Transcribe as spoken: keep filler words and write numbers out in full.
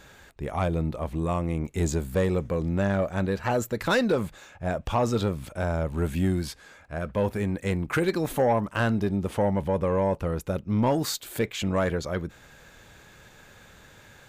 The Island of Longing is available now, and it has the kind of uh, positive uh, reviews, uh, both in, in critical form and in the form of other authors, that most fiction writers, I would